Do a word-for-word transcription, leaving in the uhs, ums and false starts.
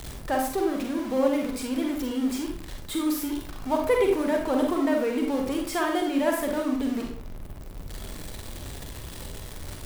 కస్టమర్లు బోలెడు చీరలు తీయించి చూసి ఒక్కటి కూడా కొనకుండా వెళ్ళిపోతే చాలా నిరాశగా ఉంటుంది.